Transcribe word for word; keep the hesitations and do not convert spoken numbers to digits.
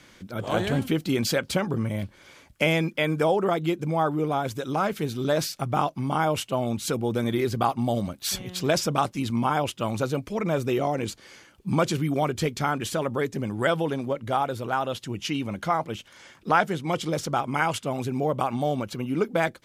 I, oh, I yeah? turned fifty in September, man. And and the older I get, the more I realize that life is less about milestones, Sybil, than it is about moments. Yeah. It's less about these milestones, as important as they are, and as much as we want to take time to celebrate them and revel in what God has allowed us to achieve and accomplish. Life is much less about milestones and more about moments. I mean, you look back